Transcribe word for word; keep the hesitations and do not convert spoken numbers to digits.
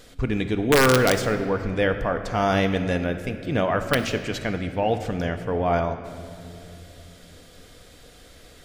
put in a good word. I started working there part-time, and then I think, you know, our friendship just kind of evolved from there for a while.